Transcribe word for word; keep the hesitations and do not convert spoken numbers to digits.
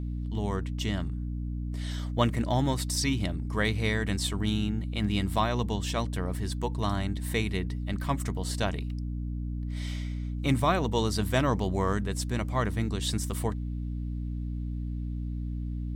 Lord Jim. One can almost see him, gray-haired and serene, in the inviolable shelter of his book-lined, faded, and comfortable study. Inviolable is a venerable word that's been a part of English since the fourteenth